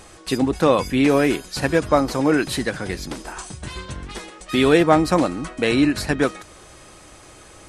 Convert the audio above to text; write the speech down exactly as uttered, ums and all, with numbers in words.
지금부터 비오에이 새벽 방송을 시작하겠습니다. 비오에이 방송은 매일 새벽